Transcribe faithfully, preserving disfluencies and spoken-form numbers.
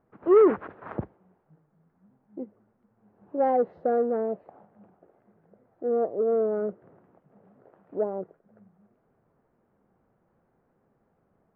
Ooh! That is so nice. Wow.